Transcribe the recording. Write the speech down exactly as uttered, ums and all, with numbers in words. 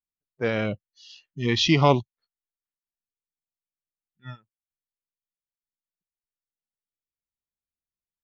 آه، آه، شي هالك. مم.